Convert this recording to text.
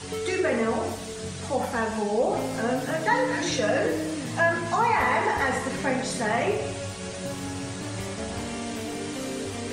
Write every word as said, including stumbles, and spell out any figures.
Do Benel, por favor, um, uh, Dankeschön. Um, I am, as the French say.